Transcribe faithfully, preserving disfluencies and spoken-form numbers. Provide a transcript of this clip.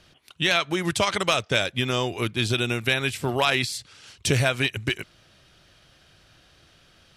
Yeah, we were talking about that. You know, is it an advantage for Rice to have it?